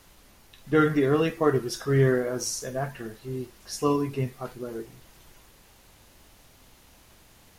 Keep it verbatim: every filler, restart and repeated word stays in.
During the early part of his career as an actor he slowly gained popularity.